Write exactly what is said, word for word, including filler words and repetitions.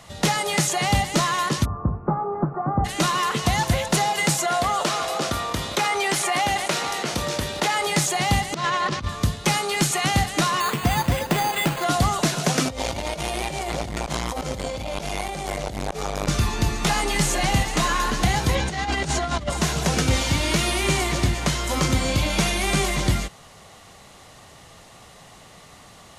Can you save my, my healthy dirty soul? Can you save, can you save my, can you save my healthy dirty soul? Can you save my healthy dirty soul for me, for me?